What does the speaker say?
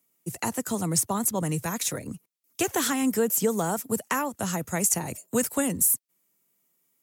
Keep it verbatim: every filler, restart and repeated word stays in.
ethical and responsible manufacturing. Get the high-end goods you'll love without the high price tag with Quince.